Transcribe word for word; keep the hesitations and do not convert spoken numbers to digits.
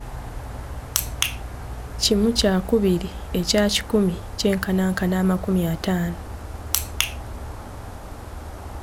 Kimu kyakubiri ekya kikumi kyenkanankana amakumi ataano.